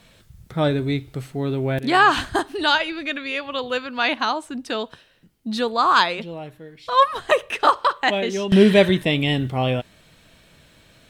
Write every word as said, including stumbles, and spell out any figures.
Probably the week before the wedding. Yeah, I'm not even going to be able to live in my house until July. July first. Oh my gosh. But you'll move everything in probably like